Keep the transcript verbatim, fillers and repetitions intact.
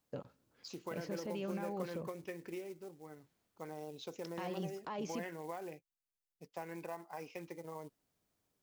Si fuera Eso que lo sería un abuso. Con el content creator, bueno, con el social media ahí, manager, ahí bueno, sí. Vale. Están en RAM, hay gente que no